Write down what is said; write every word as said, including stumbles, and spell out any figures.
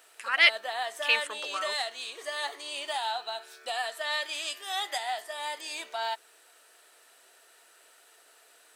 Got it? Came from below.